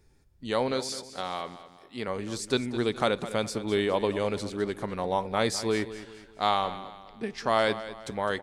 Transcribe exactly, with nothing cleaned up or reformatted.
Jonas, um, you know, he just didn't really cut it defensively, although Jonas is really coming along nicely. Um, they tried Damari